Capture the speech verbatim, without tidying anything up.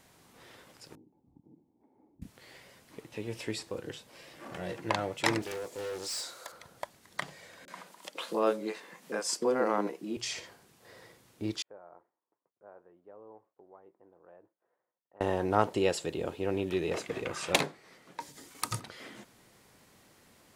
Okay, take your three splitters. Alright, now what you're going to do is plug a splitter on each, each uh, uh, the yellow, the white, and the red. And not the S video. You don't need to do the S video, so...